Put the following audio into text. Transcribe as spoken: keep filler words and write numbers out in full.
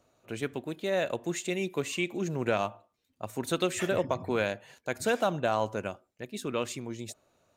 Protože pokud je opuštěný košík už nuda a furt se to všude opakuje, tak co je tam dál teda? Jaký jsou další možný?